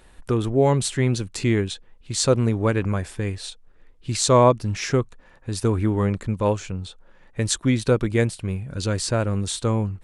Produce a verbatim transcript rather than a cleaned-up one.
Those warm streams of tears, he suddenly wetted my face. He sobbed and shook as though he were in convulsions, and squeezed up against me as I sat on the stone.